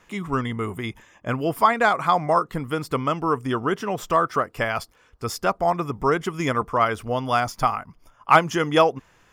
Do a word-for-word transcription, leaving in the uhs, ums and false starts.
Rooney movie, and we'll find out how Mark convinced a member of the original Star Trek cast to step onto the bridge of the Enterprise one last time. I'm Jim Yelton.